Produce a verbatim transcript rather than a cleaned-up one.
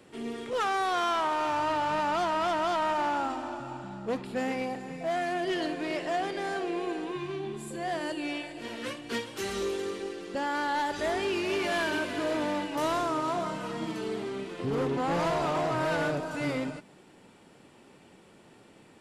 وكفاية قلبي أنا مسلي ده عليا دموع دموع